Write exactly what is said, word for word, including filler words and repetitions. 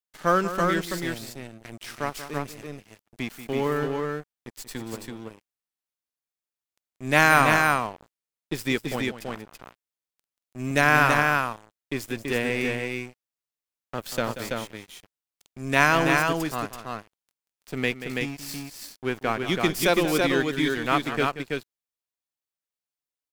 Turn from your, from your sin and trust, trust in Him before, before it's too late. Too late. Now, now is the appointed, is the appointed time. Now, now is the is day, the day of salvation. salvation. Now, now is, the, is time the time to make, to make peace with God. With you, God. Can you can settle with, settle your, with your, your not because, not because